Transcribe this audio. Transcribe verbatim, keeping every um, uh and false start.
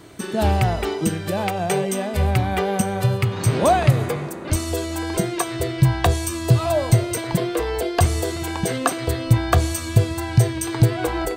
tak berdaya. Woi.